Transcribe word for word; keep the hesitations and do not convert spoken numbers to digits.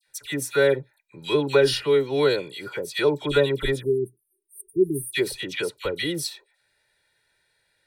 царь был большой воин и хотел, куда ни придет, чтобы всех сейчас побить